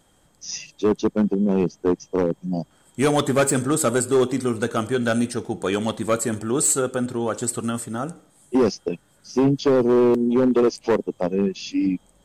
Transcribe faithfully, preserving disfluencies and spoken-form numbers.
ceea ce pentru noi este extraordinar. E o motivație în plus? Aveți două titluri de campion, dar nicio cupă. E o motivație în plus pentru acest turneu final? Este. Sincer, eu îmi doresc foarte tare și